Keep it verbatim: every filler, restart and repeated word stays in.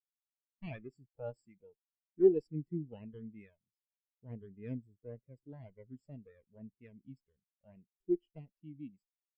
Hi, this is Percy Siegel. You're listening to Wandering D Ms. Wandering D Ms is broadcast live every Sunday at one p m Eastern on twitch dot t v